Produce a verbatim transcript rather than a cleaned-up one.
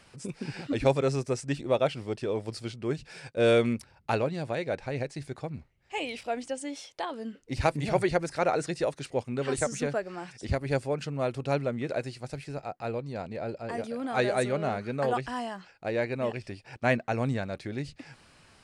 Ich hoffe, dass es das nicht überraschen wird hier irgendwo zwischendurch. Ähm, Alonia Weigert, hi, herzlich willkommen. Hey, ich freue mich, dass ich da bin. Ich, hab, ich ja. hoffe, ich habe jetzt gerade alles richtig ausgesprochen. Ne? Weil Hast ich hab du mich super ja, gemacht. Ich habe mich ja vorhin schon mal total blamiert, als ich, was habe ich gesagt? Alonia, nee, Al, Al, Aljona, Al, Al, Aljona, so. genau. Alo- richtig. Ah ja. Ah ja, genau, ja. richtig. Nein, Alonia natürlich.